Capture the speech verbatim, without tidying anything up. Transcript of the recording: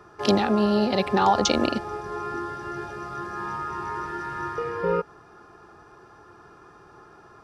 looking at me and acknowledging me.